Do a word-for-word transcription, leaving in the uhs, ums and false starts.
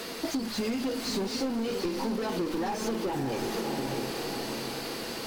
Altitude, son sommet est couvert de glace éternelle.